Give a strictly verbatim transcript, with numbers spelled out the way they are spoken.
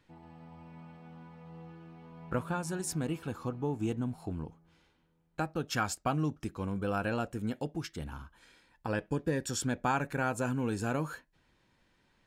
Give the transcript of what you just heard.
Procházeli jsme rychle chodbou v jednom chumlu. Tato část Panluptikonu byla relativně opuštěná, ale poté, co jsme párkrát zahnuli za roh,